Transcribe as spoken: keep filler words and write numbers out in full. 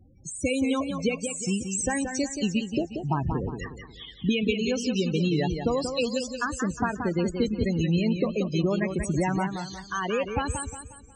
Señor Jexy Sánchez y Víctor Barrera. Bienvenidos y bienvenidas. Todos ellos hacen parte de este emprendimiento en Girona que se llama Arepas